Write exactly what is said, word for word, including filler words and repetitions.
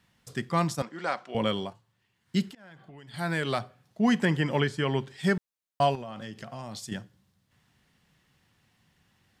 kansan yläpuolella, ikään kuin hänellä kuitenkin olisi ollut hevonen allaan eikä aasia.